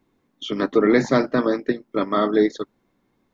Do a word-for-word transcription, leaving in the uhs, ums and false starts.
Su naturaleza altamente inflamable hizo